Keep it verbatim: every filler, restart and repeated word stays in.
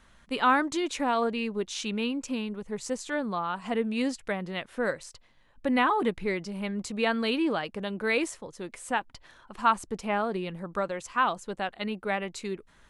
The armed neutrality which she maintained with her sister-in-law had amused Brandon at first, but now it appeared to him to be unladylike and ungraceful to accept of hospitality in her brother's house without any gratitude